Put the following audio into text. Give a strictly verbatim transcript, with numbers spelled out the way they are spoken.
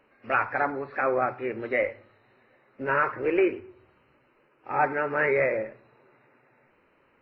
बड़ा कर्म उसका हुआ कि मुझे नाक मिली और न मैं ये